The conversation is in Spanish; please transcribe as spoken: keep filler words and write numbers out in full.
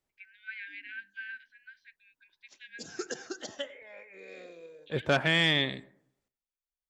Estás en,